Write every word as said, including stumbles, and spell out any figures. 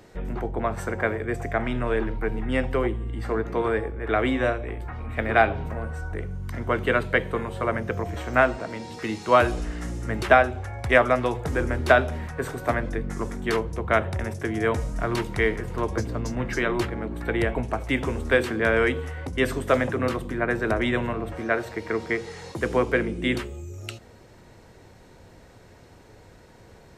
un poco más acerca de, de este camino del emprendimiento y, y sobre todo de, de la vida de, en general, ¿no? Este, en cualquier aspecto, no solamente profesional, también espiritual, mental. Y hablando del mental, es justamente lo que quiero tocar en este video, algo que he estado pensando mucho y algo que me gustaría compartir con ustedes el día de hoy, y es justamente uno de los pilares de la vida, uno de los pilares que creo que te puede permitir